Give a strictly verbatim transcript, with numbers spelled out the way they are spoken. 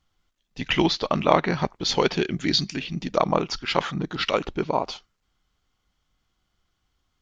Die Klosteranlage hat bis heute im Wesentlichen die damals geschaffene Gestalt bewahrt.